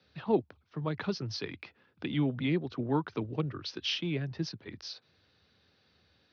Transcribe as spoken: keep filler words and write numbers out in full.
I hope, for my cousin's sake, that you will be able to work the wonders that she anticipates.